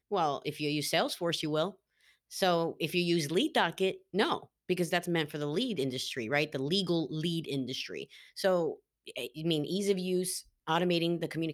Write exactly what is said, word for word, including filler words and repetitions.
Well, if you use Salesforce, you will. So if you use LeadDocket, no, because that's meant for the lead industry, right? The legal lead industry. So, I I mean, ease of use, automating the communication